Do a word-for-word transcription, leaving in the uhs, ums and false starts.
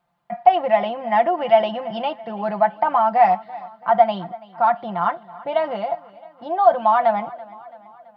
கட்டை விரலையும் நடு விரலையும் இணைத்து ஒரு வட்டமாக அதனை காட்டினான். பிறகு இன்னொரு மாணவன்